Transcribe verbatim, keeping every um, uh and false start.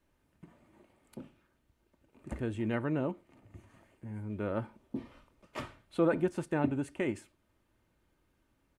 because you never know. And uh, so that gets us down to this case.